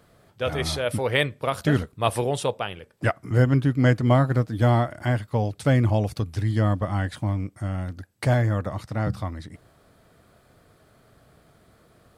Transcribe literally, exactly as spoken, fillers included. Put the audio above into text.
Dat ja. is uh, voor hen prachtig, Tuurlijk. maar voor ons wel pijnlijk. Ja, we hebben natuurlijk mee te maken dat het jaar eigenlijk al tweeënhalf tot drie jaar bij Ajax gewoon uh, de keiharde achteruitgang is.